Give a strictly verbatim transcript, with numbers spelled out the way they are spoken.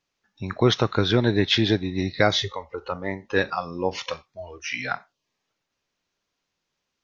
In questa occasione decise di dedicarsi completamente all'oftalmologia.